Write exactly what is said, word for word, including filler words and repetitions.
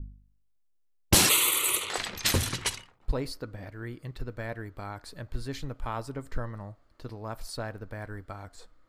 Place the battery into the battery box and position the positive terminal to the left side of the battery box.